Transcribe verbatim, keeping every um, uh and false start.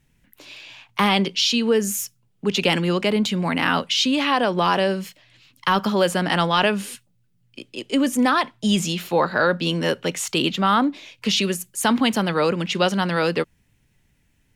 And she was, which again, we will get into more now, she had a lot of alcoholism and a lot of It, it was not easy for her being the like stage mom because she was some points on the road, and when she wasn't on the road, there